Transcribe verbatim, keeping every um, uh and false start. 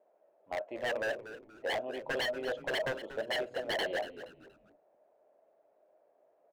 Martin Orbe, Zeanuriko Lanbide Eskolako zuzendari zen garaian.